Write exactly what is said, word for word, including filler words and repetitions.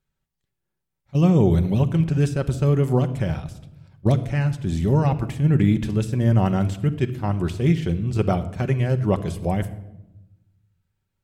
Hello, and welcome to this episode of Ruckcast. Ruckcast is your opportunity to listen in on unscripted conversations about cutting-edge ruckus Wi-Fi.